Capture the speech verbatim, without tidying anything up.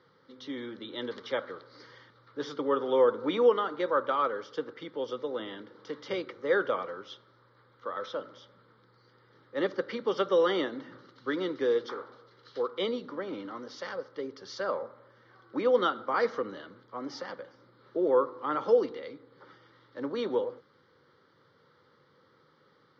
To the end of the chapter. This is the word of the Lord. We will not give our daughters to the peoples of the land to take their daughters for our sons. And if the peoples of the land bring in goods or, or any grain on the Sabbath day to sell, we will not buy from them on the Sabbath or on a holy day, and we will